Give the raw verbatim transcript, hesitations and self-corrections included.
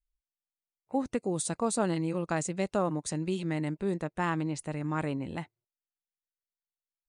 Huhtikuussa Kosonen julkaisi vetoomuksen viimeinen pyyntö pääministeri Marinille.